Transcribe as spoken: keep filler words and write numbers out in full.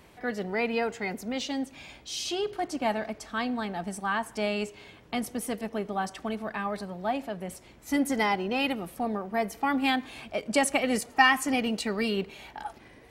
records and radio transmissions. She put together a timeline of his last days and specifically the last twenty-four hours of the life of this Cincinnati native, a former Reds farmhand. Jessica, it is fascinating to read. Uh,